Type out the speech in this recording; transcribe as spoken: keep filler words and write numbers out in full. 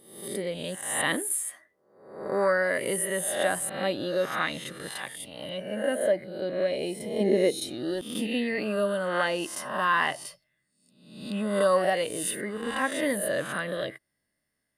Did it make sense? Or is this just my ego trying to protect me? And I think that's like a good way to think of it too. Keeping your ego in a light that you know that it is for your protection instead of trying to like